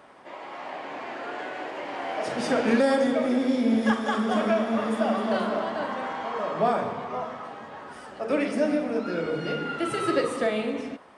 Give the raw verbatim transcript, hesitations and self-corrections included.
Let it be. Why? 아, 노래 이상하게 부르는데요, 여러분이? This is a bit strange.